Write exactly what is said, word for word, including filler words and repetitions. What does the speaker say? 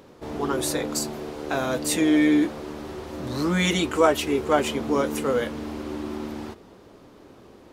one oh six uh, to really gradually, gradually work through it.